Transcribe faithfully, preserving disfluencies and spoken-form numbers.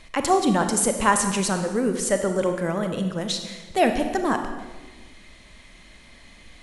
"I told you not to sit passengers on the roof," said the little girl in English. "There, pick them up."